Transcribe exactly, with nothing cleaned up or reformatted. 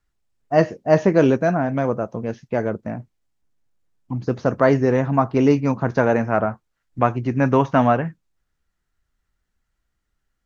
ऐसे ऐसे कर लेते हैं ना, मैं बताता हूँ कैसे क्या करते हैं। हम सिर्फ सरप्राइज दे रहे हैं, हम अकेले ही क्यों खर्चा करें सारा। बाकी जितने दोस्त हैं हमारे।